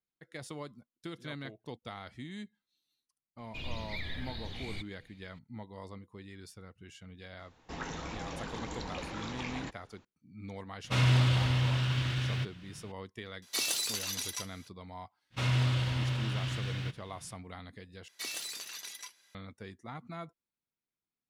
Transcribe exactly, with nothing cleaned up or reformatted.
szóval történelmileg totál hű, a, a maga a korhűek, ugye maga az, amikor egy élőszereplősen ugye eljátszák, az meg totál filmélmény, tehát hogy normálisan stb. Szóval, hogy tényleg olyan, mint hogyha nem tudom, a kis túlzásra, de mint hogyha a Last Samurai-nak egyes jeleneteit látnád.